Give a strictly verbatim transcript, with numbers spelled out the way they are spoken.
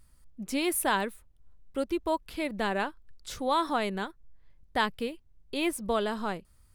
যে সার্ভ প্রতিপক্ষের দ্বারা ছোঁয়া হয় না তাকে এস বলা হয়।